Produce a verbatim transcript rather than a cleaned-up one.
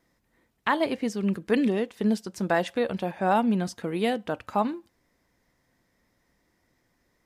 Alle Episoden gebündelt findest du zum Beispiel unter her Bindestrich career Punkt com